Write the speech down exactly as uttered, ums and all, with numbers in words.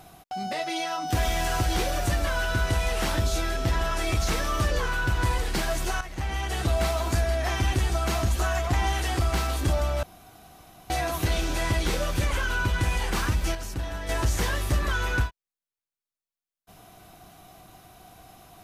Baby, I'm playing on you tonight. Hunt you down, eat you alive. Just like animals, animals, like animals. You think that you can hide? I can smell yourself from mine.